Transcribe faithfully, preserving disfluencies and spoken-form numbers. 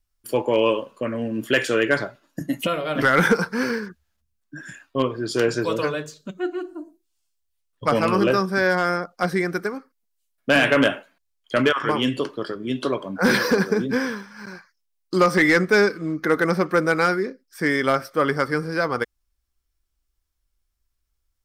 foco con un flexo de casa. Claro, claro. claro. Oh, eso es eso. Cuatro L E Ds. ¿Pasamos entonces al siguiente tema? Venga, cambia. Cambia, os reviento, que os reviento la pantalla. Reviento. Lo siguiente, creo que no sorprende a nadie si la actualización se llama de